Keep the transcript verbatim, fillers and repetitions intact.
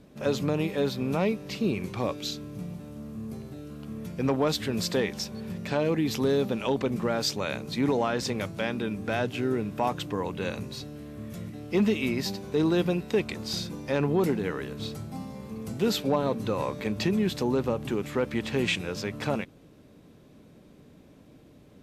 as many as nineteen pups. In the western states, coyotes live in open grasslands, utilizing abandoned badger and foxborough dens. In the east, they live in thickets and wooded areas. This wild dog continues to live up to its reputation as a cunning